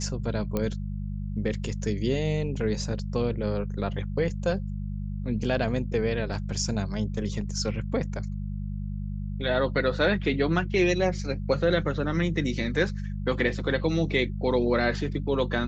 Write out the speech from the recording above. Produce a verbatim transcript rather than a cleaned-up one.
eso para poder ver que estoy bien, revisar todas las respuestas y claramente ver a las personas más inteligentes sus respuestas. Claro, pero sabes que yo más que ver las respuestas de las personas más inteligentes, lo que eso quería como que corroborar si estoy colocando